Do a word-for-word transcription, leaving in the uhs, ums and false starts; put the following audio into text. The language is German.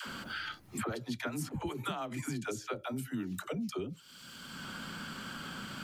Vielleicht nicht ganz so nah, wie sich das anfühlen könnte.